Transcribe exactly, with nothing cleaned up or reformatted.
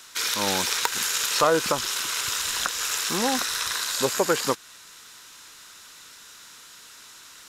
Вот. Сальса. Ну, достаточно